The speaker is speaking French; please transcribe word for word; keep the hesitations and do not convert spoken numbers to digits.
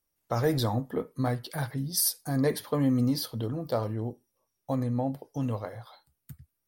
Par exemple, Mike Harris, un ex-premier ministre de l'Ontario, en est membre honoraire.